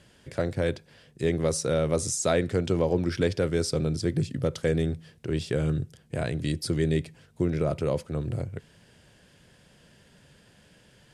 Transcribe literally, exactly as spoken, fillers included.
Krankheit, irgendwas, äh, was es sein könnte, warum du schlechter wirst, sondern es ist wirklich Übertraining durch ähm, ja, irgendwie zu wenig Kohlenhydrate aufgenommen.